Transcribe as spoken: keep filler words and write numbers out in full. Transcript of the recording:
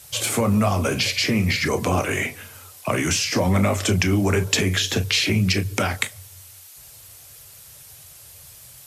For knowledge changed your body. Are you strong enough to do what it takes to change it back?